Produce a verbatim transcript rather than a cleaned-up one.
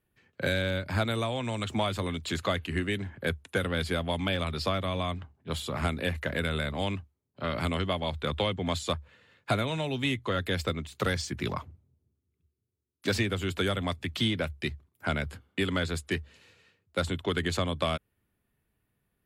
Hänellä on onneksi Maisalla nyt siis kaikki hyvin, että terveisiä vaan Meilahden sairaalaan, jossa hän ehkä edelleen on. Hän on hyvä vauhtia toipumassa. Hänellä on ollut viikkoja kestänyt stressitila. Ja siitä syystä Jari-Matti kiidätti hänet. Ilmeisesti tässä nyt kuitenkin sanotaan,